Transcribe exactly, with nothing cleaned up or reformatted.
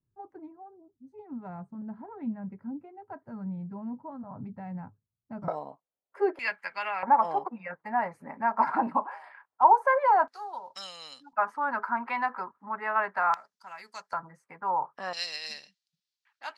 もっと日本人はそんなハロウィンなんて関係なかったのに、どうのこうのみたいな、なんか、ああ。空気だったから、なんか特にやってないですね。なんかあの、オーストラリアだと、うん。なんかそういうの関係なく盛り上がれたから良かったんですけど、ええええええ。あと